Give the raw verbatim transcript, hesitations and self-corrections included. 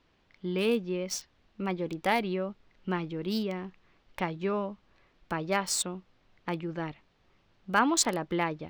leyes, mayoritario, mayoría, cayó, payaso, ayudar. Vamos a la playa.